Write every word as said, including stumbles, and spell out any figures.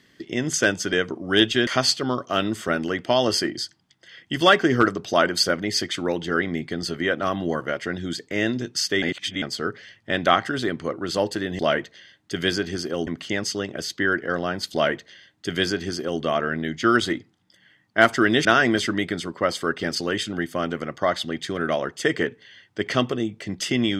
insensitive, rigid, customer-unfriendly policies. You've likely heard of the plight of seventy-six-year-old Jerry Meekins, a Vietnam War veteran whose end-stage cancer and doctor's input resulted in his flight to visit his ill canceling a Spirit Airlines flight to visit his ill daughter in New Jersey. After initially denying Mister Meekins' request for a cancellation refund of an approximately two hundred dollars ticket, the company continued